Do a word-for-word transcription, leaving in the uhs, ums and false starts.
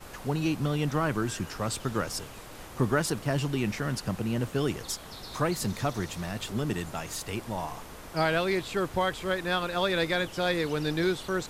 twenty-eight million drivers who trust Progressive. Progressive Casualty Insurance Company and Affiliates. Price and coverage match limited by state law. All right, Elliott Shore Parks right now. And Elliott, I got to tell you, when the news first